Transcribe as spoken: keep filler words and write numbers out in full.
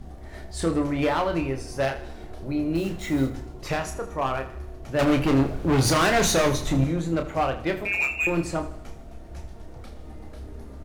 So the reality is that we need to test the product, then we can resign ourselves to using the product differently. Doing some